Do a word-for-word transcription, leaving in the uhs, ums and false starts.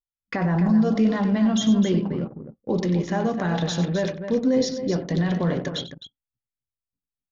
Cada mundo tiene al menos un vehículo, utilizado para resolver puzzles y obtener boletos.